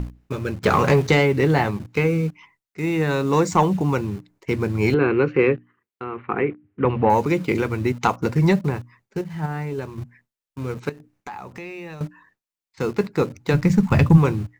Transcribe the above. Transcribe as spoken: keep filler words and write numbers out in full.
mà mình chọn ăn chay để làm cái cái, ơ, lối sống của mình thì mình nghĩ là nó sẽ, ờ, phải đồng bộ với cái chuyện là mình đi tập là thứ nhất nè. Thứ hai là mình phải tạo cái, ơ, sự tích cực cho cái sức khỏe của mình.